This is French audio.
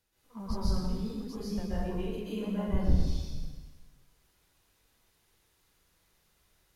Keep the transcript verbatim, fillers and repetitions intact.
en Zambie, au Zimbabwe et au Malawi.